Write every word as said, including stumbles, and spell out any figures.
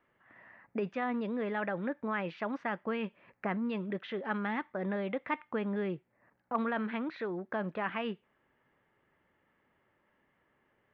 Để cho những người lao động nước ngoài sống xa quê cảm nhận được sự ấm áp ở nơi đất khách quê người, ông Lâm Hán Sửu còn cho hay.